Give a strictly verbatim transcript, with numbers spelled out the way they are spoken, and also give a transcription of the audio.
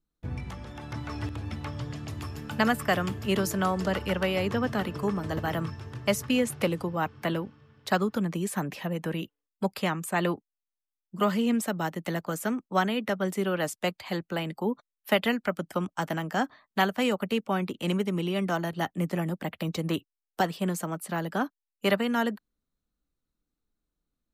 నమస్కారం. ఈరోజు నవంబర్ ఇరవై ఐదవ తారీఖు మంగళవారం. ఎస్పీఎస్ తెలుగు వార్తలు చదువుతున్నది సంధ్యావేదురి. ముఖ్యాంశాలు: గృహహింస బాధితుల కోసం one eight double zero respect help line కు ఫెడరల్ ప్రభుత్వం అదనంగా నలభై ఒకటి పాయింట్ ఎనిమిది మిలియన్ డాలర్ల నిధులను ప్రకటించింది. పదిహేను సంవత్సరాలుగా ఇరవై నాలుగు